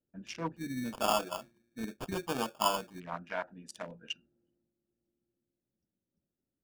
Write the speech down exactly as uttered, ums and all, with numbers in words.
and Shokin Nagaga made a theater apology on Japanese television.